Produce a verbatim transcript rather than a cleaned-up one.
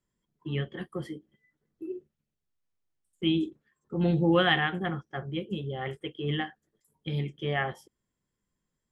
y otras cositas. Sí, como un jugo de arándanos también y ya el tequila es el que hace.